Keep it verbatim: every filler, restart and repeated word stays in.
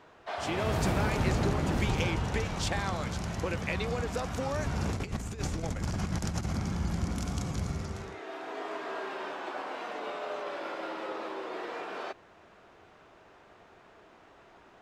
She knows tonight is going to be a big challenge, but if anyone is up for it, it's this woman.